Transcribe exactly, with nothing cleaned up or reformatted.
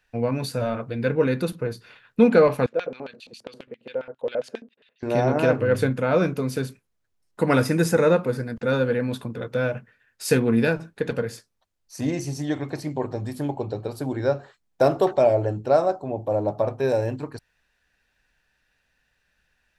como vamos a vender boletos, pues nunca va a faltar, ¿no? El chistoso que quiera colarse, que no quiera pagar su Claro. entrada. Entonces, como la hacienda es cerrada, pues en la entrada deberíamos contratar seguridad. ¿Qué te parece? Sí, sí, sí, yo creo que es importantísimo contratar seguridad, tanto para la entrada como para la parte de adentro, que